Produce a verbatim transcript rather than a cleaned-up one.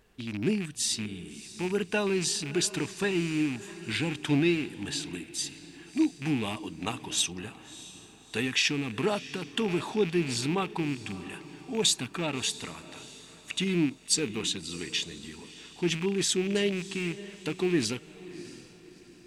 І нивці повертались без трофеїв жартуни-мисливці. Ну, була одна косуля. Та якщо на брата, то виходить з маком дуля. Ось така розтрата. Втім, це досить звичне діло. Хоч були сумненькі, та коли за